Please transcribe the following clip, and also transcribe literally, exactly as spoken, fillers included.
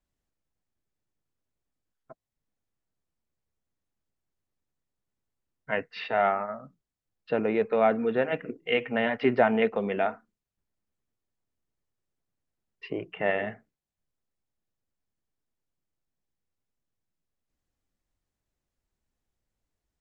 अच्छा, चलो ये तो आज मुझे ना एक, एक नया चीज जानने को मिला। ठीक है।